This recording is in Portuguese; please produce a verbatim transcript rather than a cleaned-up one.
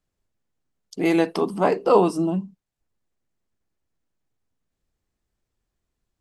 Ele é todo vaidoso, né?